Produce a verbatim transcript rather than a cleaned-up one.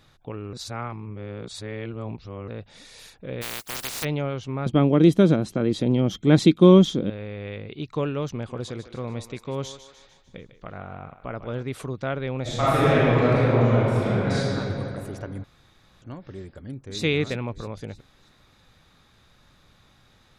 con Sam, eh, Selboms, o eh, eh, diseños más vanguardistas hasta diseños clásicos eh, y con los mejores electrodomésticos eh, para, para poder disfrutar de un espacio de promociones. Hacéis también, ¿no? Periódicamente. Sí, tenemos promociones.